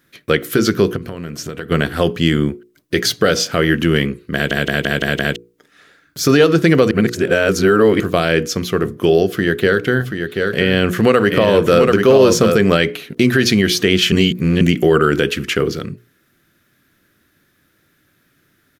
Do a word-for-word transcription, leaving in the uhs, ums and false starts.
like physical components that are going to help you express how you're doing. Mad, mad, mad, mad, mad. So the other thing about the Minix is that Zerto provides some sort of goal for your character, for your character. And from what I recall, the, the goal is something the, like increasing your station in the order that you've chosen.